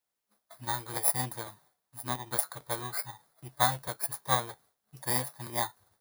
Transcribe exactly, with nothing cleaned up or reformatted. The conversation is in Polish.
Nagle siedzę, znowu bez kapelusza i palta przy stole. I to jestem ja.